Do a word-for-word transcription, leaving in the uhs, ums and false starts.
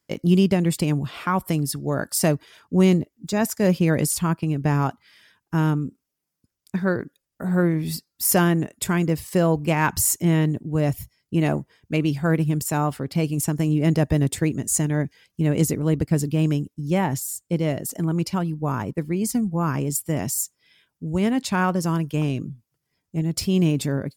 you need to understand how things work. So when Jessica here is talking about um, her her son trying to fill gaps in with, you know, maybe hurting himself or taking something, you end up in a treatment center. You know, is it really because of gaming? Yes, it is. And let me tell you why. The reason why is this. When a child is on a game, and a teenager,